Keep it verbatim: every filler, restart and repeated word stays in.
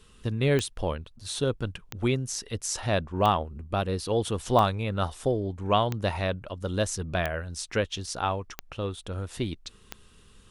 the nearest point, the serpent winds its head round, but is also flung in a fold round the head of the lesser bear and stretches out close to her feet.